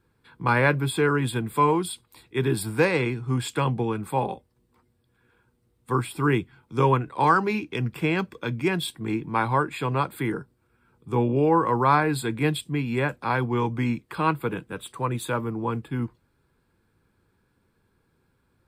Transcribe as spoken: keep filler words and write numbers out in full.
My adversaries and foes, it is they who stumble and fall. Verse three, though an army encamp against me, my heart shall not fear. Though war arise against me, yet I will be confident. That's twenty-seven, one, two.